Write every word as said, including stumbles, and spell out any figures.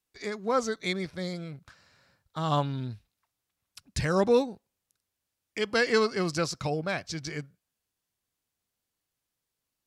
it wasn't anything um, terrible. It, but it was, it was just a cold match. It, it,